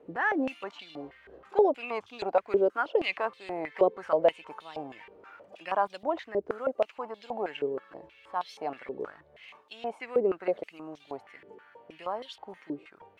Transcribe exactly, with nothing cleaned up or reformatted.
Да ни почему. Голубь имеет к миру такое же отношение, как и клопы-солдатики к войне. Гораздо больше на эту роль подходит другое животное, совсем другое. И сегодня мы приехали к нему в гости, в Беловежскую пущу.